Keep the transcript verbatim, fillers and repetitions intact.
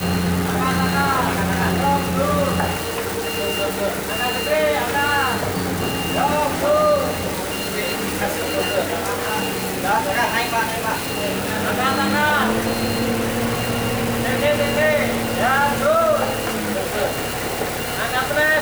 Ya, terus. Angkat terus.